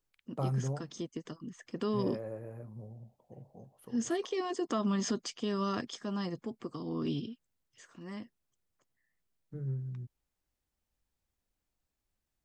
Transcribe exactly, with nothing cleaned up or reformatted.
いくつかバンド。聞いてたんですけえど、え、もう、ほうほう、そうですか。最近はちょっとあんまりそっち系は聞かないで、ポップが多いですかね。うん。